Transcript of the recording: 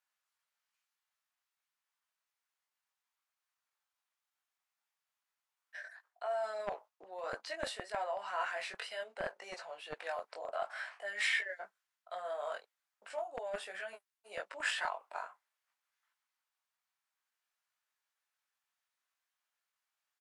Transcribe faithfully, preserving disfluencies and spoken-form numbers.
呃，我这个学校的话还是偏本地同学比较多的，但是，呃，中国学生也不少吧。